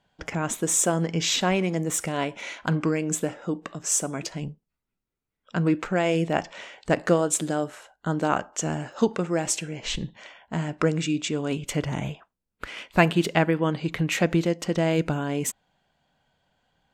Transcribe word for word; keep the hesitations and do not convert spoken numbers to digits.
The sun is shining in the sky and brings the hope of summertime. And we pray that, that God's love and that uh, hope of restoration uh, brings you joy today. Thank you to everyone who contributed today by